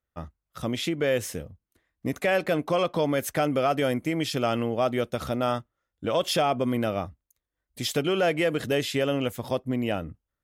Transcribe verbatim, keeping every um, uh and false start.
חמישי בעשר. נתקהל כאן כל הקומץ, כאן ברדיו האינטימי שלנו, רדיו התחנה, לעוד שעה במנהרה. תשתדלו להגיע בכדי שיהיה לנו לפחות מניין.